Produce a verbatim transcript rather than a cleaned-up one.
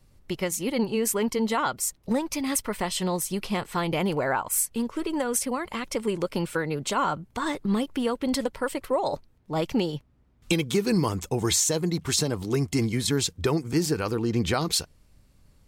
Because you didn't use LinkedIn Jobs. LinkedIn has professionals you can't find anywhere else, including those who aren't actively looking for a new job, but might be open to the perfect role, like me. In a given month, over seventy percent of LinkedIn users don't visit other leading job sites.